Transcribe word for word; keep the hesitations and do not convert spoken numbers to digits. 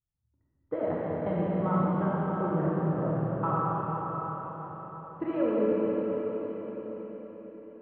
Det är mitt mantra som jag gör alltid. Tre ord.